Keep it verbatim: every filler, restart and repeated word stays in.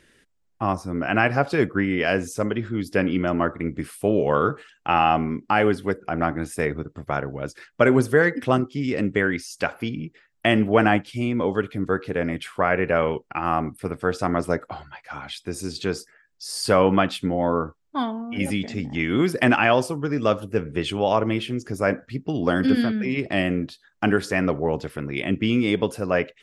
Awesome. And I'd have to agree, as somebody who's done email marketing before, um, I was with, I'm not going to say who the provider was, but it was very clunky and very stuffy. And when I came over to ConvertKit and I tried it out um, for the first time, I was like, oh my gosh, this is just so much more Aww, easy to that. use. And I also really loved the visual automations because I people learn differently mm. and understand the world differently. And being able to like